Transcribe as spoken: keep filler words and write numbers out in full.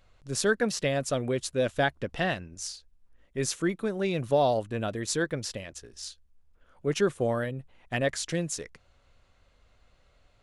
The circumstance on which the effect depends is frequently involved in other circumstances, which are foreign and extrinsic.